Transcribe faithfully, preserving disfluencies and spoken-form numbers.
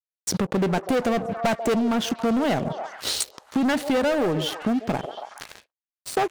para poder bater, eu tava batendo, machucando ela. Fui na feira hoje comprar. Só